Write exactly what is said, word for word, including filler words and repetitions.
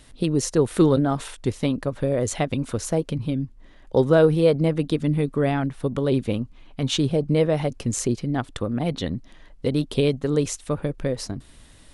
He was still fool enough to think of her as having forsaken him, although he had never given her ground for believing, and she had never had conceit enough to imagine, that he cared the least for her person.